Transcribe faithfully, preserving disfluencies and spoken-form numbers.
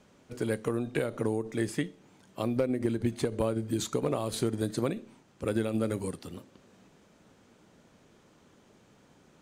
ప్రజలు ఎక్కడుంటే అక్కడ ఓట్లేసి అందరినీ గెలిపించే బాధ్యత తీసుకోమని ఆశీర్వదించమని ప్రజలందరినీ కోరుతున్నాం.